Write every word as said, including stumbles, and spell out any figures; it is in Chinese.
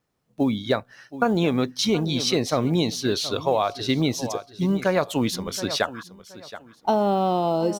不一样。那你有没有建议线上面试的时候啊，这些面试者应该要注意什么事项？呃，